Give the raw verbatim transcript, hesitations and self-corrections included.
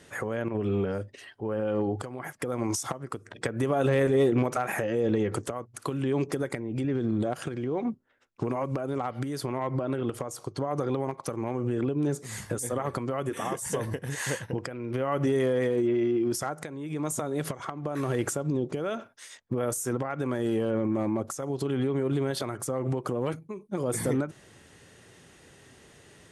حيوان وال... و... وكم واحد كده من اصحابي، كنت كانت دي بقى اللي هي الايه المتعه الحقيقيه ليا. كنت اقعد كل يوم كده، كان يجي لي بالاخر اليوم ونقعد بقى نلعب بيس ونقعد بقى نغلب فاس. كنت بقعد اغلبه أنا اكتر ما هو بيغلبني الصراحه. كان بيقعد يتعصب وكان بيقعد ي... ي... وساعات كان يجي مثلا ايه فرحان بقى انه هيكسبني وكده، بس بعد ما ي... ما ما اكسبه طول اليوم يقول لي ماشي انا هكسبك بكره برضه واستنى